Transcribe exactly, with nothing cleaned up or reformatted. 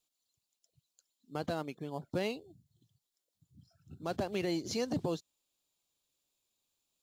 Matan a mi Queen of Pain. Matan, mira, siguiente posición.